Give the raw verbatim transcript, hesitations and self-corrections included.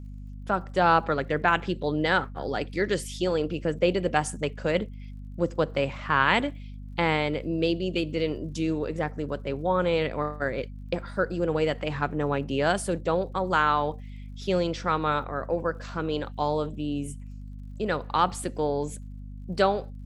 fucked up or like they're bad people. No, like you're just healing because they did the best that they could with what they had. And maybe they didn't do exactly what they wanted, or it, it hurt you in a way that they have no idea. So don't allow healing trauma or overcoming all of these, you know, obstacles. Don't